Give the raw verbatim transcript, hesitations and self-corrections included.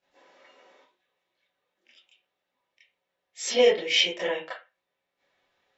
Следующий трек.